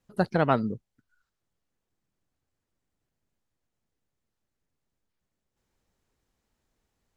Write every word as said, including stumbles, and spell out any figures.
estás tramando?